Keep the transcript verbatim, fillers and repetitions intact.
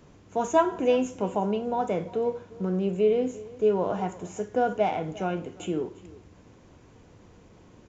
for some planes performing more than two manoeuvres they will have to circle back and join the queue